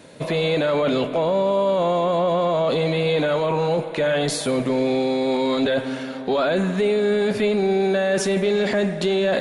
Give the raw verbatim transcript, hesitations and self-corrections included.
والقائمين والركع السجود وأذن في الناس بالحج